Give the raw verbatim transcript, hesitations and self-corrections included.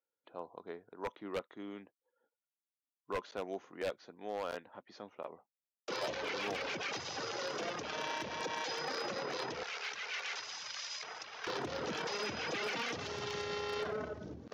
Tell, okay, Rocky Raccoon, Roxanne Wolf Reacts and more, and Happy Sunflower. And more.